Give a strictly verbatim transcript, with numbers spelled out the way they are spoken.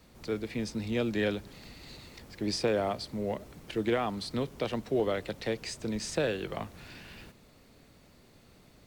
Det finns en hel del, ska vi säga, små programsnuttar som påverkar texten i sig, va?